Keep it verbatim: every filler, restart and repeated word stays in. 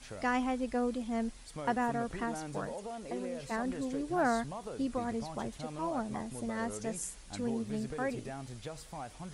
Guy had to go to him about our passports, and when he found who we were, he brought his wife to call on us and asked us to an evening party.